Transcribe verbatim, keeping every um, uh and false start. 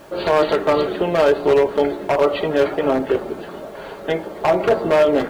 Քաղաքականությունն այս ոլորտում առաջին հերթին անկեղծություն։ Մենք անկեղծ նայում ենք